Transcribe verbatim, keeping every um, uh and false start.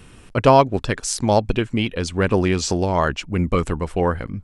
A dog will take a small bit of meat as readily as a large when both are before him.